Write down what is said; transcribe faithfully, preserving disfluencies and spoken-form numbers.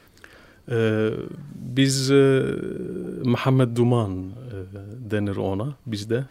Ee, biz e, Muhammed Duman e, denir ona bizde.